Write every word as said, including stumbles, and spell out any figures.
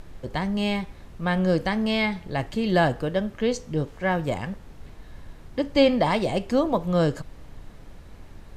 người ta nghe, mà người ta nghe là khi lời của Đấng Christ được rao giảng. Đức tin đã giải cứu một người